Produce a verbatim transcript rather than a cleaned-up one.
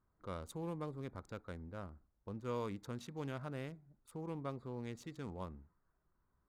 그러니까 소울음방송의 박 작가입니다. 먼저 이천십오 년 한 해 소울음방송의 시즌 일